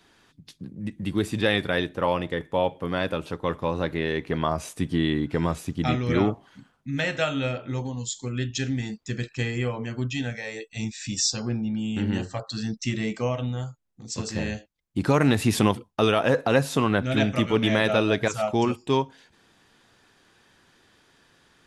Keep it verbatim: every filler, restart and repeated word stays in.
Di, di questi generi tra elettronica, hip hop, metal, c'è qualcosa che, che mastichi, che mastichi di Allora, più? metal lo conosco leggermente perché io ho mia cugina che è, è in fissa, quindi mi, mi ha Mhm. fatto sentire i Korn, non so Ok. se... I Korn sì sono... Allora, eh, adesso non è Non più è un tipo proprio di metal, metal che esatto. ascolto,